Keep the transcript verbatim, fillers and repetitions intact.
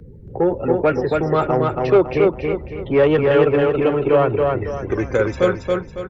lo cual se suma a un choque que hay alrededor de un kilómetro antes.